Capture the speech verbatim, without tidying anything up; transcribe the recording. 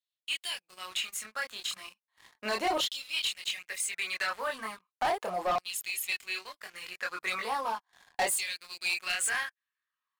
и так была очень симпатичной. Но девушки вечно чем-то в себе недовольны, поэтому волнистые светлые локоны Рита выпрямляла, а серо-голубые глаза